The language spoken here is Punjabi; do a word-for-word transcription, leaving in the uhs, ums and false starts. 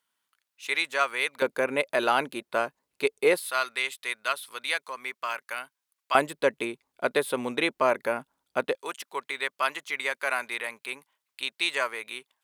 ਸ਼੍ਰੀ ਜਾਵੇਦਗਕਰ ਨੇ ਐਲਾਨ ਕੀਤਾ ਕਿ ਇਸ ਸਾਲ ਦੇਸ਼ ਦੇ ਦਸ ਵਧੀਆ ਕੌਮੀ ਪਾਰਕਾਂ, ਪੰਜ ਤੱਟੀ ਅਤੇ ਸਮੁੰਦਰੀ ਪਾਰਕਾਂ ਅਤੇ ਉੱਚ ਕੋਟੀ ਦੇ ਪੰਜ ਚਿੜੀਆਘਰਾਂ ਦੀ ਰੈਂਕਿੰਗ ਕੀਤੀ ਜਾਵੇਗੀ